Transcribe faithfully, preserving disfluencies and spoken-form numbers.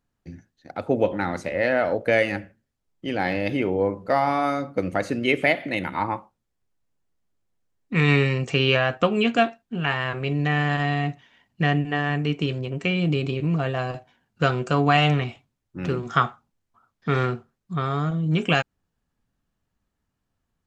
Ở khu vực nào sẽ ok nha, với lại ví dụ có cần phải xin giấy phép này nọ không? Ừm, thì à, tốt nhất á là mình à, nên à, đi tìm những cái địa điểm gọi là gần cơ quan này, Ừ. trường học. Ừ. Đó, nhất là